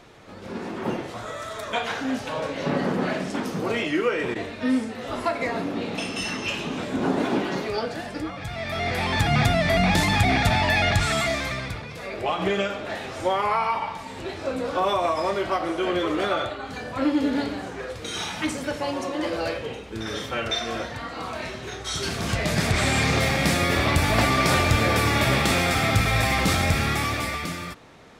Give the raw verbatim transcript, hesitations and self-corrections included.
What are you eating? Mm. Oh, yeah. You want it? One minute. Wow. Oh, I wonder if I can do it in a minute. This is the famous minute though. This is the famous minute.